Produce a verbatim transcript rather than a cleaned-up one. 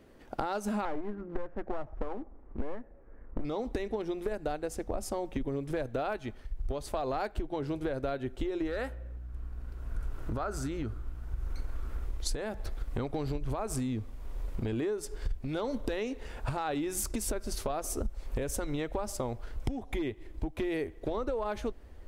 as raízes dessa equação, né? Não tem conjunto de verdade dessa equação aqui. O conjunto de verdade, posso falar que o conjunto de verdade aqui, ele é vazio. Certo? É um conjunto vazio. Beleza? Não tem raízes que satisfaçam essa minha equação. Por quê? Porque quando eu acho